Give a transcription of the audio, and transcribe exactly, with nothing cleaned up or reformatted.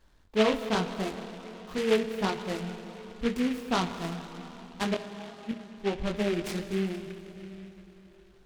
build something, create something, produce something, and the will pervade your being.